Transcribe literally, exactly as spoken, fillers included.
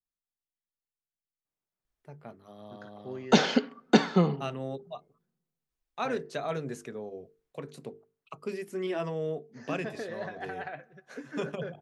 たかなんかこういうなあの、ま、あるっちゃあるんですけど、これちょっと確実にあの、バレてしまうので。